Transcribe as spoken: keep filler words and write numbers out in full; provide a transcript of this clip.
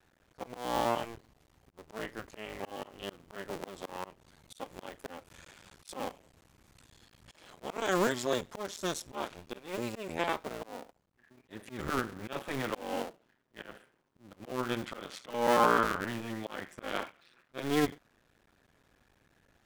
come on, the breaker came on, yeah, the breaker was on, something like that. So, when I originally pushed this button, did anything happen at all? If you heard nothing at all, if the motor didn't try to start or anything like that, then you